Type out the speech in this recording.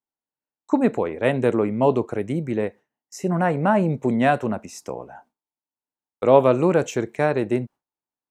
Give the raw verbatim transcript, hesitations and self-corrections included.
Come puoi renderlo in modo credibile se non hai mai impugnato una pistola? Prova allora a cercare dentro